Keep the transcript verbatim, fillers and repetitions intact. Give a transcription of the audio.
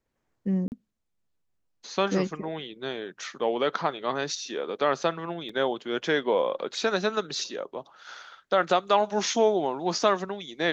嗯，三十对，这分钟以内迟到。我在看你刚才写的，但是三十分钟以内，我觉得这个现在先这么写吧。但是咱们当时不是说过吗？如果三十分钟以内